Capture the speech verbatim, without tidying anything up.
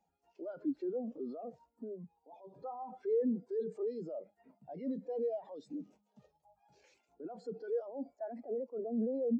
وقفت كده الظرف واحطها فين؟ في الفريزر. اجيب الثانيه يا حسني بنفس الطريقه اهو. تعرفي تعملي كوردون بلو